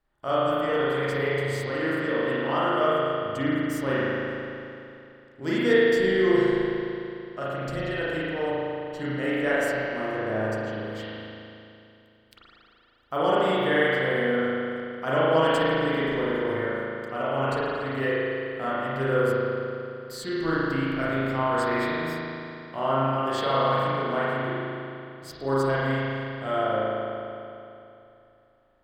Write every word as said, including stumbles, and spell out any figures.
of the field of Tennessee to Slater Field in honor of Duke Slater. Leave it to a contingent of people to make that seem like a bad situation. I want to be very clear. I don't want to typically get political here. I don't want to typically get um, into those super deep, I think, conversations on, on the show. I want to keep it light, keep it sports heavy. Uh,